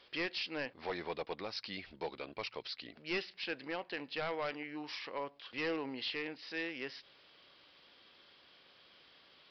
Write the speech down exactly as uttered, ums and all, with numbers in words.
Pieczne. Wojewoda podlaski Bogdan Paszkowski. Jest przedmiotem działań już od wielu miesięcy. Jest